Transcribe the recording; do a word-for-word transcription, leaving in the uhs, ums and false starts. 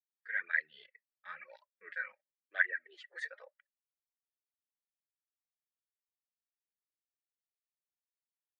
くらい前に、あの、ロルタのマリアムに引っ越したと。